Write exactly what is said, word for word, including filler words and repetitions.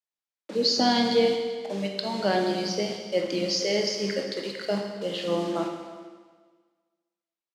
rusange ku mitunganyirize ya Diyosezi Gatolika ya Jomba